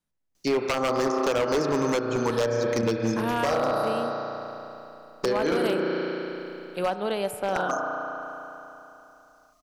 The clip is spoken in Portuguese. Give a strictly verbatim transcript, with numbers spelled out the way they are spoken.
E o parlamento terá o mesmo número de mulheres do que em dois mil e vinte e quatro? Ah, eu vi. Eu adorei. Eu adorei essa...